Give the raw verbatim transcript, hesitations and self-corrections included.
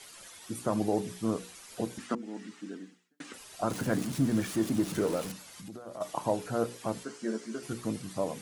İstanbul ordusunu o İstanbul ordusuyla birlikte artık hani ikinci meşruiyeti getiriyorlar. Bu da halka artık yönetimde söz konusu sağlamış.